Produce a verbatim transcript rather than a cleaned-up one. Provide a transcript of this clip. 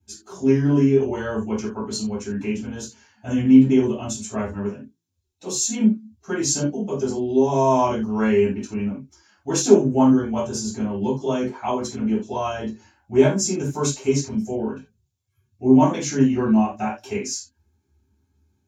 clearly aware of what your purpose and what your engagement is, and then you need to be able to unsubscribe from everything. Those seem pretty simple, but there's a lot of gray in between them. We're still wondering what this is going to look like, how it's going to be applied. We haven't seen the first case come forward. We want to make sure you're not that case.